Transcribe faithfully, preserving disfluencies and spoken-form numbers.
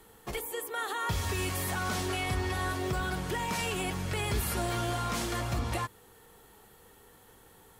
This is my heartbeat song and I'm gonna play it. Been so long I forgot.